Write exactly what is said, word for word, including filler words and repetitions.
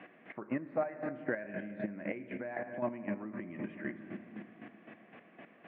for insights and strategies in the H V A C, plumbing, and roofing industries.